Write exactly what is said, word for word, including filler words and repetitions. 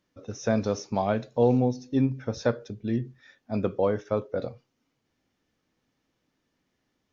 The center smiled almost imperceptibly, and the boy felt better.